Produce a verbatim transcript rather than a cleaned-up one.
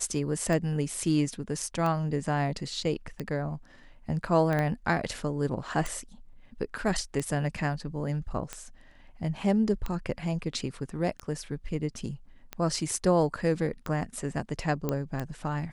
Steve was suddenly seized with a strong desire to shake the girl and call her an artful little hussy, but crushed this unaccountable impulse, and hemmed a pocket handkerchief with reckless rapidity, while she stole covert glances at the tableau by the fire.